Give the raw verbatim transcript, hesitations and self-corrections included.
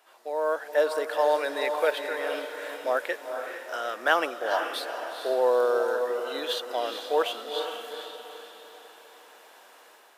or as they call them in the equestrian market, uh, mounting blocks for use on horses.